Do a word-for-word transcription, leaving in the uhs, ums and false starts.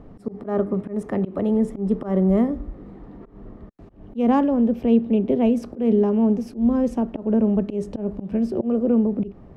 சூப்பராக இருக்கும் ஃப்ரெண்ட்ஸ். கண்டிப்பாக நீங்கள் செஞ்சு பாருங்கள். இறாலை வந்து ஃப்ரை பண்ணிவிட்டு ரைஸ் கூட இல்லாமல் வந்து சும்மாவே சாப்பிட்டா கூட ரொம்ப டேஸ்ட்டாக இருக்கும் ஃப்ரெண்ட்ஸ். உங்களுக்கு ரொம்ப பிடிக்கும்.